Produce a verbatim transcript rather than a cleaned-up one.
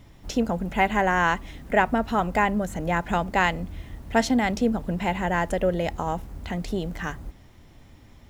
ทีมของคุณแพรธารารับมาพร้อมกันหมดสัญญาพร้อมกันเพราะฉะนั้นทีมของคุณแพรธาราจะโดนเลย์ออฟทั้งทีมค่ะ